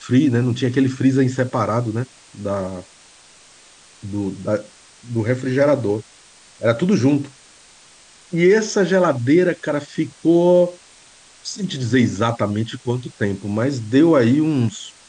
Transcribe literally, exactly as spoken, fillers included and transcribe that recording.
Free, né? Não tinha aquele freezer em separado, né? Da, do, da- do refrigerador. Era tudo junto. E essa geladeira, cara, ficou, sem te dizer exatamente quanto tempo, mas deu aí uns.